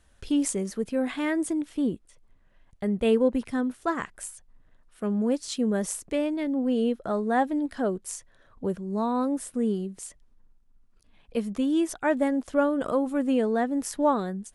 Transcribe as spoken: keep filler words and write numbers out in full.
pieces with your hands and feet, and they will become flax, from which you must spin and weave eleven coats with long sleeves. If these are then thrown over the eleven swans,